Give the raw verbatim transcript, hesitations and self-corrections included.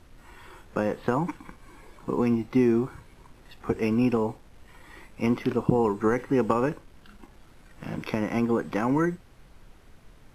by itself. What we need to do is put a needle into the hole directly above it and kind of angle it downward.